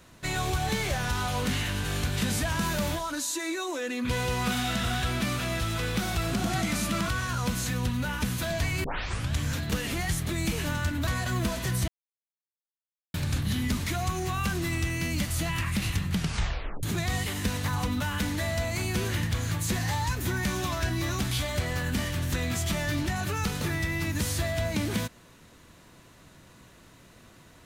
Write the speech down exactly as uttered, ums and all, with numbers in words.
See you anymore. When you smile to my face, but it's behind no matter what the time. You go on the attack, spit out my name to everyone you can. Things can never be the same.